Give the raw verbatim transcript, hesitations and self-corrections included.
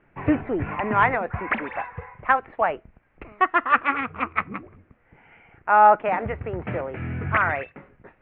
Too sweet. I know, I know it's too sweet, but pout's white. Okay, I'm just being silly. All right.